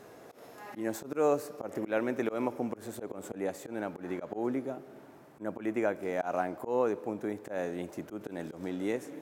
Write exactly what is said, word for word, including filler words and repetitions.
Y nosotros particularmente lo vemos como un proceso de consolidación de una política pública, una política que arrancó desde el punto de vista del Instituto en el dos mil diez.